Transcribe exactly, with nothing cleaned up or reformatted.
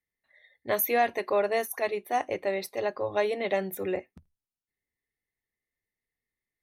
Nazioarteko ordezkaritza eta bestelako gaien erantzule.